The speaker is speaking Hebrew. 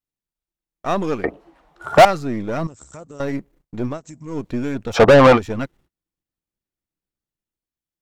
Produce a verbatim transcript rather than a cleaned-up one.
אמר לי, חזי, לאן חדאי דמצית מאוד, תראה את השדיים האלה שענק.